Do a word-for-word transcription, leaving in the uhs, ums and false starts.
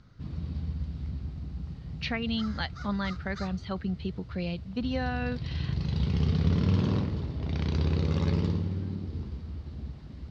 Training, like online programs helping people create video.